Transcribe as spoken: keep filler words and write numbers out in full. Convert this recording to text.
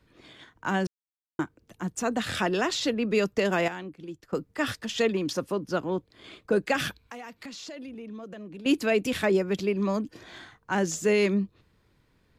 אז הצד החלש שלי ביותר היה אנגלית. כל כך קשה לי עם שפות זרות, כל כך היה קשה לי ללמוד אנגלית, והייתי חייבת ללמוד. אז